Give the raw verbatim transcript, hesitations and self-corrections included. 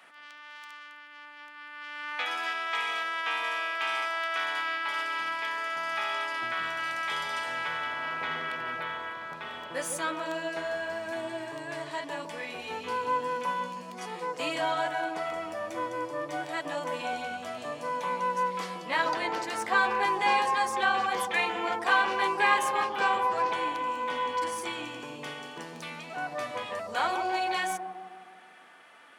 The summer had no breeze, the autumn had no leaves. Now winter's come and there's no snow, and spring will come and grass won't grow for me to see. Loneliness